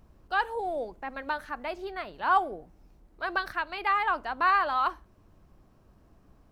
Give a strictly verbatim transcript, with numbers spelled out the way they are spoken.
ก็ถูกแต่มันบังคับได้ที่ไหนเล่ามันบังคับไม่ได้หรอกจะบ้าเหรอ